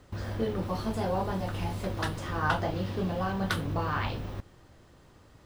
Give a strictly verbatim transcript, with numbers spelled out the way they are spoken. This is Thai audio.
คือหนูก็เข้าใจว่ามันจะแคสเสร็จตอนเช้าแต่นี่คือมันลากมาถึงบ่าย